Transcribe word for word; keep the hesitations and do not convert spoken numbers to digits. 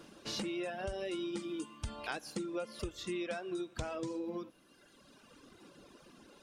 し合い、明日はそ知らぬ顔